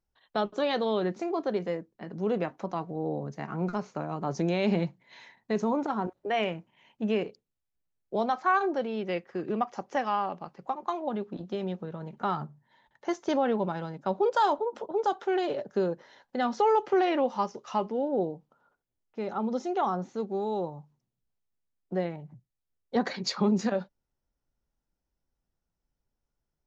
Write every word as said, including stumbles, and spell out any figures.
나중에도 이제 친구들이 이제 무릎이 아프다고 이제 안 갔어요, 나중에. 근데 저 혼자 갔는데, 이게 워낙 사람들이 이제 그 음악 자체가 막 되게 꽝꽝거리고 이디엠이고 이러니까, 페스티벌이고 막 이러니까, 혼자, 혼, 혼자 플레이, 그, 그냥 솔로 플레이로 가, 가도, 이렇게 아무도 신경 안 쓰고, 네. 약간 저 혼자,